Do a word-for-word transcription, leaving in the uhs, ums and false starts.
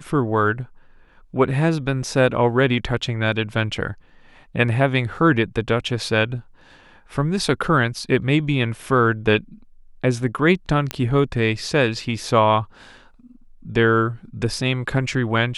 for word what has been said already touching that adventure, and having heard it, the Duchess said, "From this occurrence it may be inferred that, as the great Don Quixote says he saw there the same country wench